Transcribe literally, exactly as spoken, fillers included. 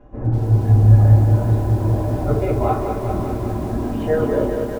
Okay, Bob. Share with.